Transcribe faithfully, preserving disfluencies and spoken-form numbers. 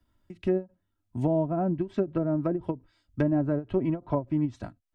که واقعا دوست دارن ولی خب به نظر تو اینا کافی نیستن.